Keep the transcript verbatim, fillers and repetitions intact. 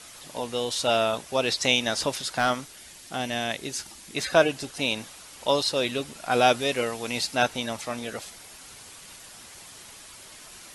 all those uh, water stain and soft scum, and uh, it's it's harder to clean. Also, it looks a lot better when it's nothing on front of your